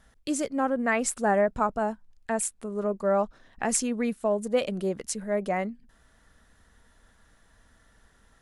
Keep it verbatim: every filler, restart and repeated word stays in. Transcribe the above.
"Is it not a nice letter, Papa?" asked the little girl, as he refolded it and gave it to her again.